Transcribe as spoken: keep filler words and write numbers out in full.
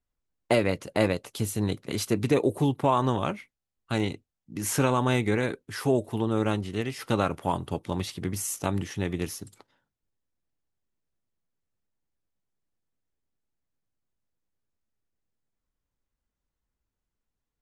Evet, evet, kesinlikle. İşte bir de okul puanı var. Hani bir sıralamaya göre şu okulun öğrencileri şu kadar puan toplamış gibi bir sistem düşünebilirsin.